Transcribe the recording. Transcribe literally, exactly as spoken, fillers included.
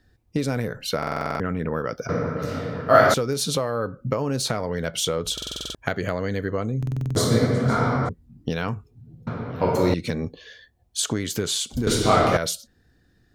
He's not here, so we don't need to worry about that. All right, so this is our bonus Halloween episodes. Happy Halloween, everybody. You know, hopefully you can squeeze this this podcast